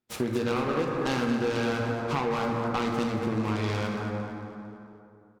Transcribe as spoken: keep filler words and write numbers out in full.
through the and uh, how I, I can improve my uh,